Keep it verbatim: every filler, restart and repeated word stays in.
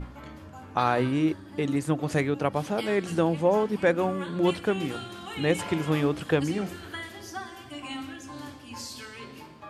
Aí eles não conseguem ultrapassar, né? Eles dão volta e pegam um outro caminho. Nessa que eles vão em outro caminho,